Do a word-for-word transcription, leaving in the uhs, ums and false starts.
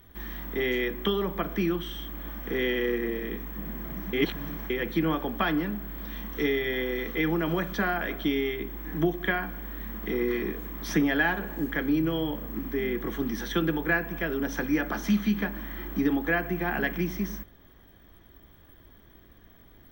Eh, todos los partidos eh, eh, aquí nos acompañan. Eh, es una muestra que busca eh, señalar un camino de profundización democrática, de una salida pacífica y democrática a la crisis.